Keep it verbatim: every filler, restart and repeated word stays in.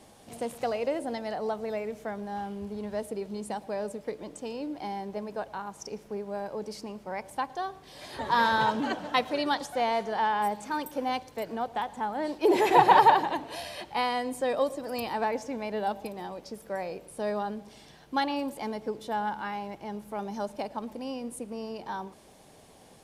Escalators, and I met a lovely lady from um, the University of New South Wales recruitment team, and then we got asked if we were auditioning for X Factor. Um, I pretty much said uh, Talent Connect, but not that talent. You know? And so ultimately I've actually made it up here now, which is great. So um, my name's Emma Pilcher. I am from a healthcare company in Sydney. Um,